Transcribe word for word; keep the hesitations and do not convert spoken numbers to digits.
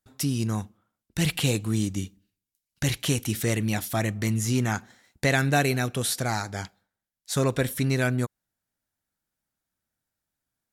Tino, perché guidi? Perché ti fermi a fare benzina per andare in autostrada, solo per finire al mio